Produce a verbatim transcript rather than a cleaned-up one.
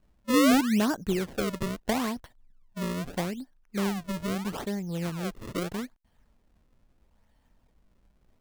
You need not be afraid about that, Mary said, laying her hand assuringly on Ruth's shoulder.